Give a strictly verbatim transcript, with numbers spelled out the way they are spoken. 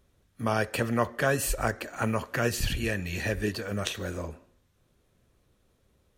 Mae cefnogaeth ac annogaeth rhieni hefyd yn allweddol.